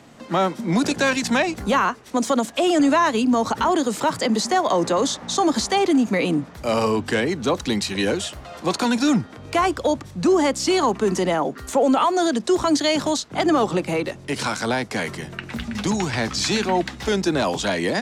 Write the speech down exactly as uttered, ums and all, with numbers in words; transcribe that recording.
Maar moet ik daar iets mee? Ja, want vanaf één januari mogen oudere vracht- en bestelauto's sommige steden niet meer in. Oké, okay, dat klinkt serieus. Wat kan ik doen? Kijk op doe het zero punt n l voor onder andere de toegangsregels en de mogelijkheden. Ik ga gelijk kijken. doe het zero punt n l, zei je, hè?